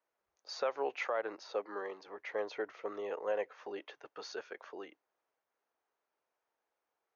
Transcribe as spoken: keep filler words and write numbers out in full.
Several Trident submarines were transferred from the Atlantic Fleet to the Pacific Fleet.